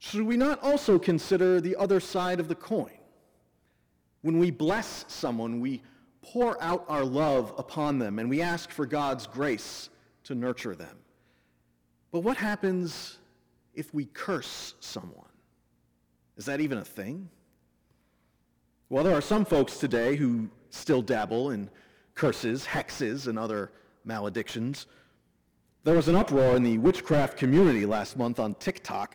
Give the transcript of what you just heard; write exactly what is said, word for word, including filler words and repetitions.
Should we not also consider the other side of the coin? When we bless someone, we pour out our love upon them, and we ask for God's grace to nurture them. But what happens if we curse someone? Is that even a thing? Well, there are some folks today who still dabble in curses, hexes, and other maledictions. There was an uproar in the witchcraft community last month on TikTok